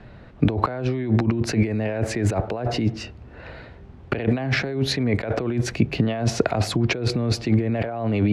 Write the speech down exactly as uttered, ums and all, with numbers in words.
Dokážu ju budúce generácie zaplatiť? Prednášajúcim je katolícky kňaz a v súčasnosti generálny